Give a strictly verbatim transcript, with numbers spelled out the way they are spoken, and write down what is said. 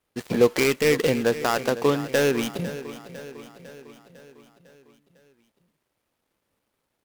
It is located in the Satakunta region.